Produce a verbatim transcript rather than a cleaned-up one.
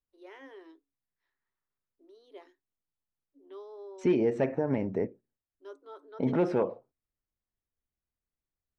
Ya, mira, no, Sí, exactamente. no, no, no tenía. Incluso,